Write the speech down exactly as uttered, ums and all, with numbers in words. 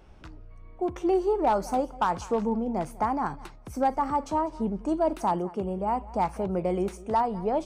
कुठलीही व्यावसायिक पार्श्वभूमी नसताना स्वतःच्या हिमतीवर चालू केलेल्या कॅफे मिडल ईस्टला यश